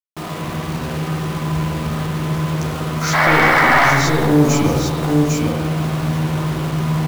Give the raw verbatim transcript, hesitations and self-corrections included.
Что? Скучно, скучно.